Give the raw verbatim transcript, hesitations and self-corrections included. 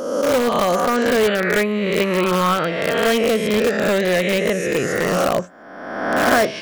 Oh, I'm gonna bring things that you want, like, like, I can space myself.